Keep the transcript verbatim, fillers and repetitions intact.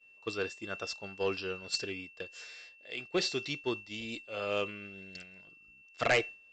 cosa destinata a sconvolgere le nostre vite. In questo tipo di um, fretta